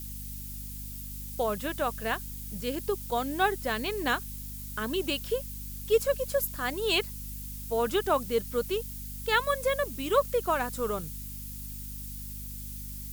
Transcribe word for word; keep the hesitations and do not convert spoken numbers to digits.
পর্যটকরা যেহেতু কন্নড় জানেন না, আমি দেখি কিছু কিছু স্থানীয়ের পর্যটকদের প্রতি কেমন যেন বিরক্তিকর আচরণ।